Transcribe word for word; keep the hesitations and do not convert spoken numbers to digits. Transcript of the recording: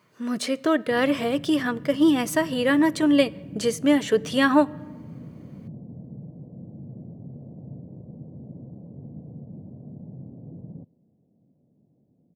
मुझे तो डर है कि हम कहीं ऐसा हीरा न चुन लें जिसमें अशुद्धियाँ हों।